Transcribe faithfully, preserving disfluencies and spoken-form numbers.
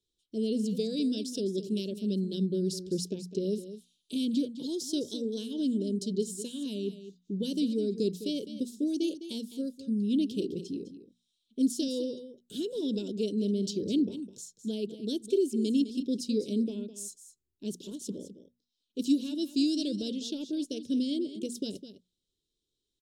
And that is very much so looking at it from a numbers perspective. And you're also allowing them to decide whether you're a good fit before they ever communicate with you. And so I'm all about getting them into your inbox. Like, let's get as many people to your inbox as possible. If you have a few that are budget shoppers that come in, guess what?